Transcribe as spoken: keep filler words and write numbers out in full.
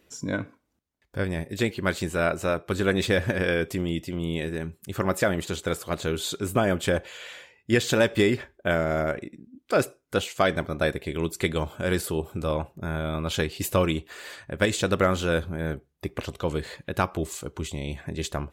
nie? Pewnie. Dzięki Marcin za, za podzielenie się tymi, tymi informacjami. Myślę, że teraz słuchacze już znają cię jeszcze lepiej. To jest też fajne, nadaje takiego ludzkiego rysu do naszej historii wejścia do branży, tych początkowych etapów, później gdzieś tam